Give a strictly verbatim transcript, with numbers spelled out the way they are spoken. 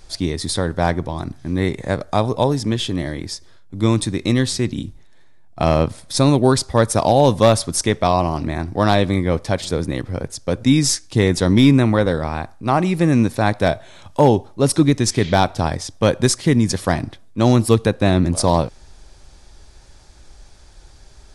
who started Vagabond, and they have all these missionaries who go into the inner city of some of the worst parts that all of us would skip out on, man. We're not even going to go touch those neighborhoods. But these kids are meeting them where they're at, not even in the fact that, oh, let's go get this kid baptized, but this kid needs a friend. No one's looked at them and wow. saw it.